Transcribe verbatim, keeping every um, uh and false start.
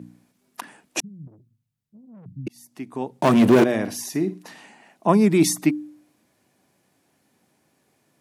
distico ogni due versi, ogni distico